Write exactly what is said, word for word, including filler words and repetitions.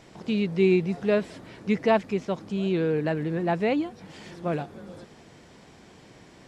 Des, des, du, club, du C A F qui est sorti euh, la, la veille. Voilà.